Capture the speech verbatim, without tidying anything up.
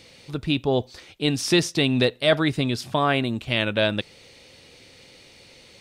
The people insisting that everything is fine in Canada and the